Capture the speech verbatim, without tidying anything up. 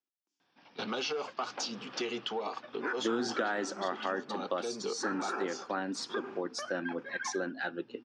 La majeure partie du territoire de Those guys are hard to bust since their clan supports them with excellent advocate.